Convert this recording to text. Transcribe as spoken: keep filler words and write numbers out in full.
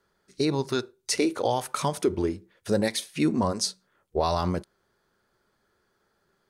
able to take off comfortably for the next few months while I'm